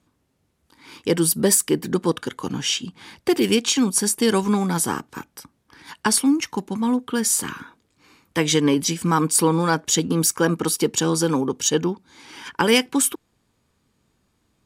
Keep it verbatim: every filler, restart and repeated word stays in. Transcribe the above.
Jedu z Beskyt do Podkrkonoší, tedy většinu cesty rovnou na západ. A sluníčko pomalu klesá. Takže nejdřív mám clonu nad předním sklem prostě přehozenou dopředu, ale jak postup